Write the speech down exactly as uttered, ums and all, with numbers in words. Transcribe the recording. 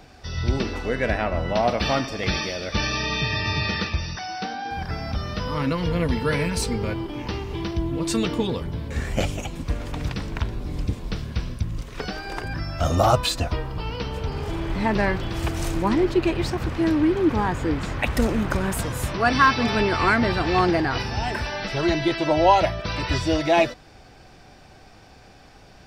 Ooh, we're gonna have a lot of fun today together. I know I'm gonna regret asking, but what's in the cooler? A lobster. Heather, why did you get yourself a pair of reading glasses? I don't need glasses. What happens when your arm isn't long enough? Carry him, get to the water. Get this little guy